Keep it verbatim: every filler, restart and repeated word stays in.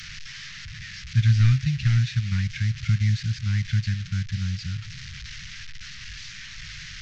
The resulting calcium nitrate produces nitrogen fertilizer.